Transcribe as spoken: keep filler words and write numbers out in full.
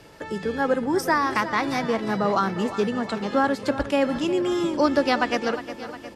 Itu nggak berbusa. Katanya biar nggak bau amis, jadi ngocoknya tuh harus cepet kayak begini nih. Untuk yang pakai telur